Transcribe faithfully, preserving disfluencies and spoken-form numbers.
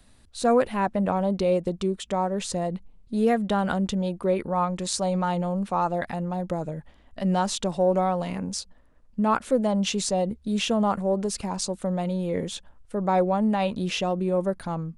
So it happened on a day the duke's daughter said, Ye have done unto me great wrong to slay mine own father and my brother, and thus to hold our lands. Not for then, she said, ye shall not hold this castle for many years, for by one night ye shall be overcome.